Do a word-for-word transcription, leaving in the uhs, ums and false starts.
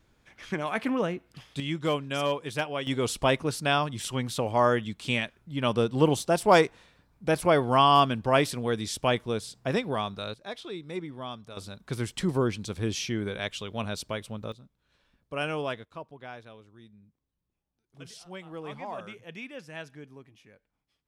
You know, I can relate. Do you go no? Is that why you go spikeless now? You swing so hard you can't. You know the little. That's why. That's why Rahm and Bryson wear these spikeless. I think Rahm does. Actually, maybe Rahm doesn't because there's two versions of his shoe that actually one has spikes, one doesn't. But I know like a couple guys I was reading who Adi- swing really I'll hard. Adidas has good looking shit.